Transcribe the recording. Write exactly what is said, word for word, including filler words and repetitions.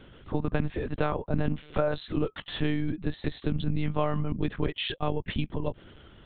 for the benefit of the doubt, and then first look to the systems and the environment with which our people